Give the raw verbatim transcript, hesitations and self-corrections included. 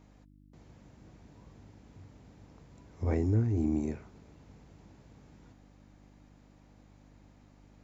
война и мир